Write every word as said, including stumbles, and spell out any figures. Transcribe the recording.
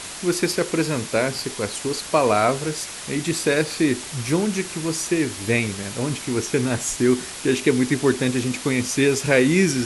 que você se apresentasse com as suas palavras e dissesse de onde que você vem, né? Onde que você nasceu. E acho que é muito importante a gente conhecer as raízes